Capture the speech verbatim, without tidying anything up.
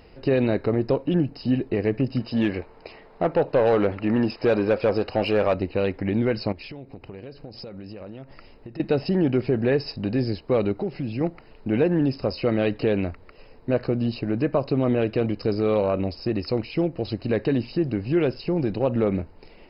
Ken comme étant inutile et répétitive. Un porte-parole du ministère des Affaires étrangères a déclaré que les nouvelles sanctions contre les responsables iraniens étaient un signe de faiblesse, de désespoir et de confusion de l'administration américaine. Mercredi, le département américain du Trésor a annoncé les sanctions pour ce qu'il a qualifié de violation des droits de l'homme.